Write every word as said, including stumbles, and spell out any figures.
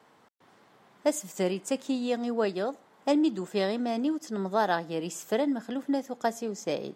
Asebter yettak-iyi i wayeḍ armi d-ufiɣ iman-iw ttnemḍareɣ gar yisefran Mexluf n At Uqasi u Saɛid.